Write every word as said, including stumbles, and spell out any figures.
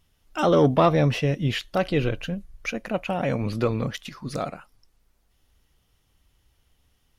Ale obawiam się, iż takie rzeczy przekraczają zdolności huzara.